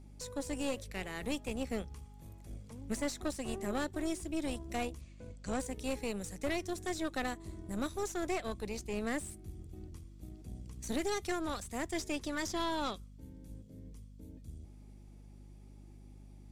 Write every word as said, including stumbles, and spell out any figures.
小杉駅から歩いてにふん、武蔵小杉タワープレイスビルいっかい、川崎 エフエム サテライトスタジオから生放送でお送りしています。それでは今日もスタートしていきましょう。